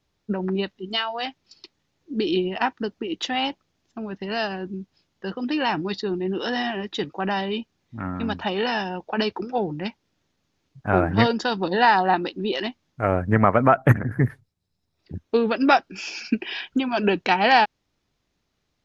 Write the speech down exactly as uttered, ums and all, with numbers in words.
đồng nghiệp với nhau ấy, bị áp lực, bị stress, xong rồi thế là tớ không thích làm môi trường đấy nữa, thế là nó chuyển qua đây. Nhưng mà Ừ. thấy là qua đây cũng ổn đấy, Ờ, ổn nhưng hơn so với là làm bệnh viện ấy. ờ, nhưng mà vẫn bận. Ừ, vẫn bận, nhưng mà được cái là